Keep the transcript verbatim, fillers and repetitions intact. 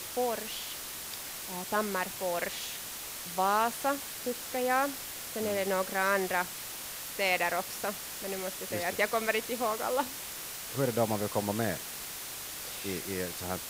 Porsche, äh, Tammerfors, Vasa tycker jag. Sen är det några andra städer också. Men nu måste jag säga att jag kommer inte ihåg alla. Hur är det då om man vill komma med i, i ett så här